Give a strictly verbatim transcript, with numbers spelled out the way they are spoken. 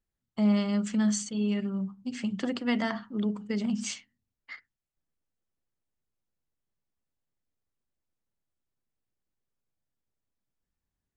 é, o financeiro, enfim, tudo que vai dar lucro pra gente.